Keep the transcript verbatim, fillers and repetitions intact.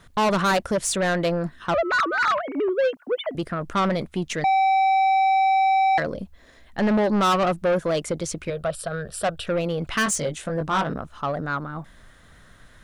All the high cliffs surrounding how become a prominent feature entirely, and the molten lava of both lakes had disappeared by some subterranean passage from the bottom of Halemaumau.